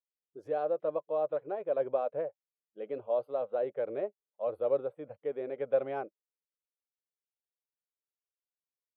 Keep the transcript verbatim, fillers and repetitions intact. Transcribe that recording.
زیادہ توقعات رکھنا ایک الگ بات ہے، لیکن حوصلہ افزائی کرنے اور زبردستی دھکے دینے کے درمیان